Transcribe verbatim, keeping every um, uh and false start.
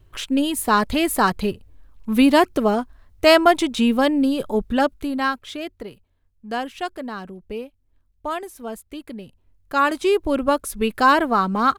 મોક્ષની સાથે સાથે વીરત્વ તેમજ જીવનની ઉપલબ્ધિના ક્ષેત્રે દર્શકના રૂપે, પણ સ્વસ્તિકને કાળજીપૂર્વક સ્વીકારવામાં